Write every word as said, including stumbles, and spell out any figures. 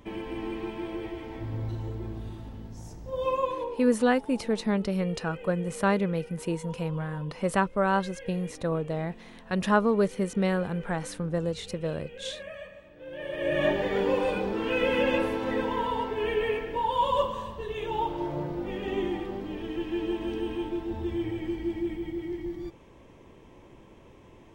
He was likely to return to Hintock when the cider-making season came round, his apparatus being stored there, and travel with his mill and press from village to village.